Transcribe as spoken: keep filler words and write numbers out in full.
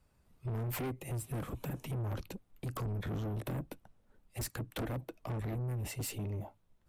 Manfred és derrotat i mort, i com a resultat és capturat el regne de Sicília.